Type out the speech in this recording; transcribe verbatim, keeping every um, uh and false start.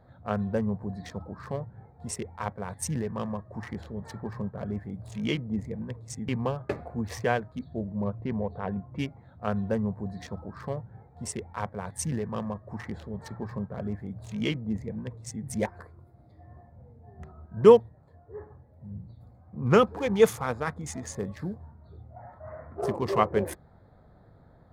en dans une production cochon qui c'est aplati les mamans coucher sur un petit cochon qui a levé du deuxième qui c'est élément crucial qui augmente mortalité en dans une production cochon qui c'est aplati les mamans coucher sur un petit cochon qui a levé du deuxième qui c'est diarrhée. Donc dans première phase qui c'est sept jours petit cochon à peine